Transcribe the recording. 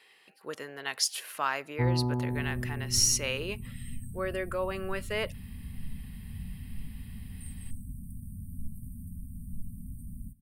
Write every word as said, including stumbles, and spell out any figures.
within the next five years, but they're gonna kind of say where they're going with it.